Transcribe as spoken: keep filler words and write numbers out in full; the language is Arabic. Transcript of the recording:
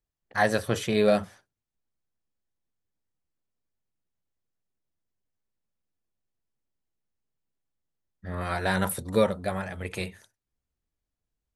عايزة تخش ايه بقى؟ آه لا، انا في تجارة الجامعة الأمريكية.